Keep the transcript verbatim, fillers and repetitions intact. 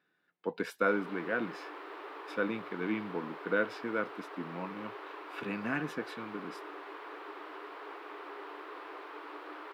potestades legales. Es alguien que debe involucrarse, dar testimonio, frenar esa acción del Estado.